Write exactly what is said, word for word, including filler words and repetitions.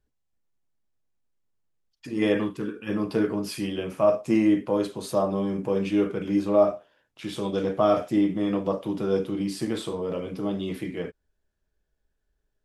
Sì, e non te, e non te le consiglio. Infatti, poi spostandomi un po' in giro per l'isola, ci sono delle parti meno battute dai turisti che sono veramente magnifiche.